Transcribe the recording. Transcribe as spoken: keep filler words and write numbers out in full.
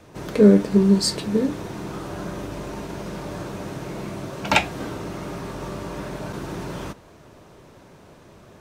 Gördüğünüz gibi.